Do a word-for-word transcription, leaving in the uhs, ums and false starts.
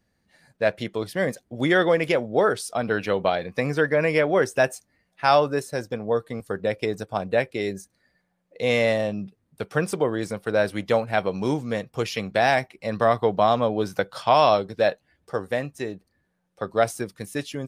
that people experience. We are going to get worse under Joe Biden. Things are going to get worse. That's how this has been working for decades upon decades. And the principal reason for that is we don't have a movement pushing back. And Barack Obama was the cog that prevented progressive constituencies